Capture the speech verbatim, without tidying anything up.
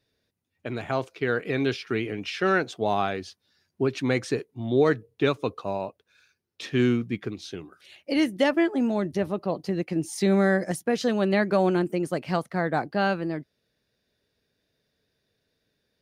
in the healthcare industry insurance-wise, which makes it more difficult to the consumer. It is definitely more difficult to the consumer, especially when they're going on things like health care dot gov and they're